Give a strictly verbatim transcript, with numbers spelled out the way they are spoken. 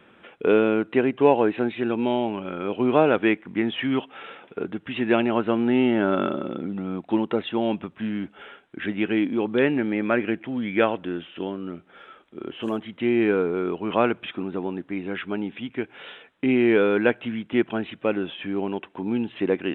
Euh, territoire essentiellement euh, rural, avec bien sûr euh, depuis ces dernières années euh, une connotation un peu plus, je dirais, urbaine, mais malgré tout il garde son, euh, son entité euh, rurale, puisque nous avons des paysages magnifiques, et euh, l'activité principale sur notre commune, c'est l'agri-